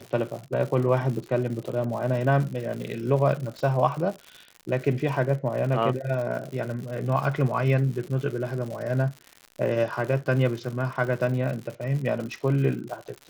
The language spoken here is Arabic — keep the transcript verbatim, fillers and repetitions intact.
مختلفة، تلاقي كل واحد بيتكلم بطريقة معينة. أي نعم يعني اللغة نفسها واحدة، لكن في حاجات معينة اه كده، يعني نوع أكل معين بيتنطق بلهجة معينة، آه، حاجات تانية بيسموها حاجة تانية. أنت فاهم؟ يعني مش كل ال... هتت...